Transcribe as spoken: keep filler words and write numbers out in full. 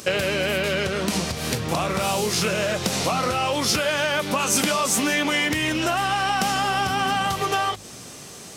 Пора уже, пора уже по звездным именам.